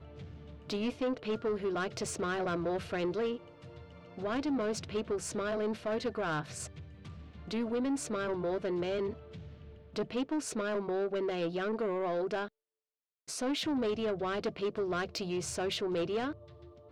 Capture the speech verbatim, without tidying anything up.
Do you think people who like to smile are more friendly? Why do most people smile in photographs? Do women smile more than men? Do people smile more when they are younger or older? Social media. Why do people like to use social media?